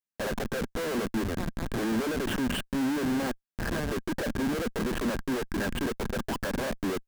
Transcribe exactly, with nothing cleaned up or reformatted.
para comprar todo lo tienen. El dólar es un bien más. Primero porque es un activo financiero porque ajusta rápido.